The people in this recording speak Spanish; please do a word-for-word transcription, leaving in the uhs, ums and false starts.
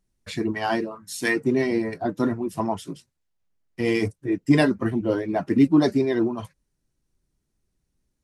Jeremy Irons, eh, tiene actores muy famosos. Este, tiene, por ejemplo, en la película tiene algunos